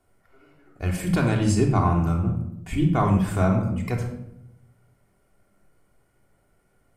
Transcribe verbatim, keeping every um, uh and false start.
Elle fut analysée par un homme, puis par une femme du quatrième